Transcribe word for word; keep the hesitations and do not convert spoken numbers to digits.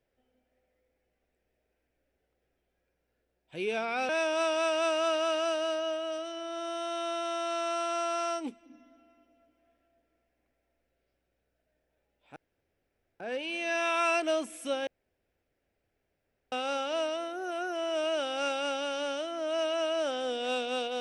هيا هيا على الصلاة